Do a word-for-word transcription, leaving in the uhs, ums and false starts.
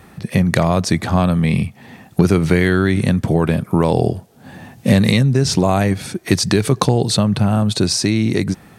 in God's economy with a very important role. And in this life, it's difficult sometimes to see exactly